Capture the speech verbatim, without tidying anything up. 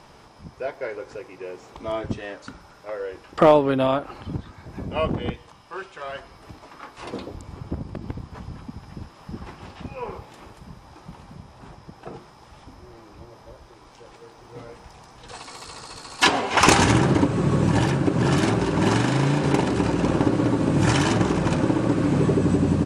That guy looks like he does. Not a chance. Alright. Probably not. Okay, first try.